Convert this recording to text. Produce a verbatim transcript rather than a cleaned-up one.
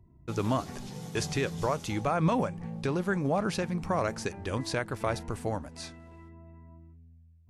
of the month. This tip brought to you by Moen, delivering water-saving products that don't sacrifice performance.